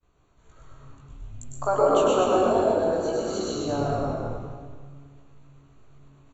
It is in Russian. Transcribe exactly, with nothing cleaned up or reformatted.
Короче говоря, родились я.